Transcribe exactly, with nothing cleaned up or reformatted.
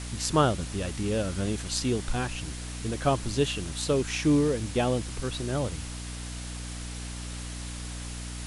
He smiled at the idea of any facile passion in the composition of so sure and gallant a personality.